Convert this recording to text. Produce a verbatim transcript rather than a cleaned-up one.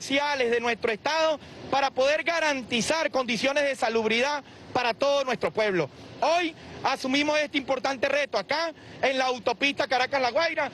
de nuestro Estado para poder garantizar condiciones de salubridad para todo nuestro pueblo. Hoy asumimos este importante reto acá en la autopista Caracas-La Guaira.